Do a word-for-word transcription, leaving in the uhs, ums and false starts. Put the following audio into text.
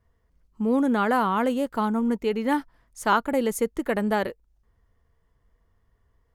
மூணு நாளா ஆளையே காணோம்னு தேடினா சாக்கடைல செத்து கிடந்தாரு.